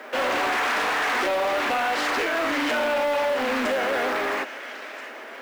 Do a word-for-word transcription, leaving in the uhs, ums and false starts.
You're much too young.